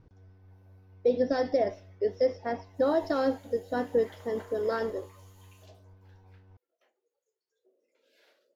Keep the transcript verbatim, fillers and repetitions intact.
Because of this, Essex has no choice but to try to return to London.